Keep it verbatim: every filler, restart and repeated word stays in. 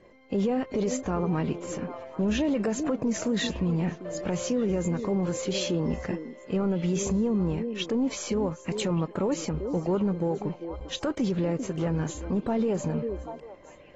И я перестала молиться. «Неужели Господь не слышит меня?» — спросила я знакомого священника. И он объяснил мне, что не все, о чем мы просим, угодно Богу. Что-то является для нас неполезным.